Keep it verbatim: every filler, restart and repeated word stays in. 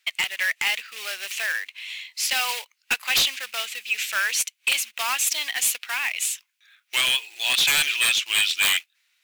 and editor Ed Hula the third. So, a question for both of you first. Is Boston a surprise? Well, Los Angeles was the